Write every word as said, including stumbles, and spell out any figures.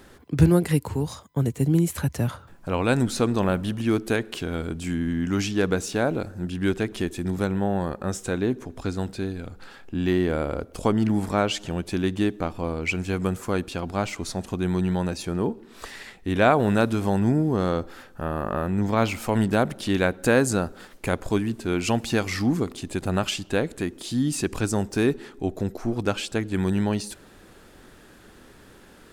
Benoît Grécourt en est administrateur. Alors là, nous sommes dans la bibliothèque euh, du logis abbatial, une bibliothèque qui a été nouvellement euh, installée pour présenter euh, les euh, trois mille ouvrages qui ont été légués par euh, Geneviève Bonnefoy et Pierre Brache au Centre des Monuments Nationaux. Et là, on a devant nous euh, un, un ouvrage formidable qui est la thèse qu'a produite Jean-Pierre Jouve, qui était un architecte et qui s'est présenté au concours d'architectes des monuments historiques.